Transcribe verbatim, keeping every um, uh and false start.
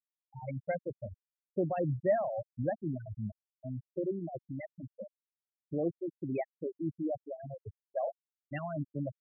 uh, impresses him. So by Bell recognizing that and putting my connection point closer to the actual E T F liner itself, now I'm in the